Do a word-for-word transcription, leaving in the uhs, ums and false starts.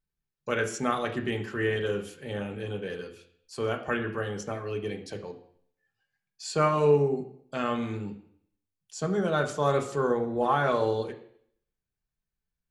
but it's not like you're being creative and innovative. So that part of your brain is not really getting tickled. So um, something that I've thought of for a while